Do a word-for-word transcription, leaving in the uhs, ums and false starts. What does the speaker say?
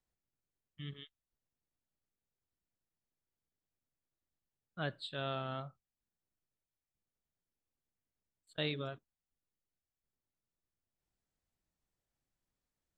हम्म। अच्छा। सही बात।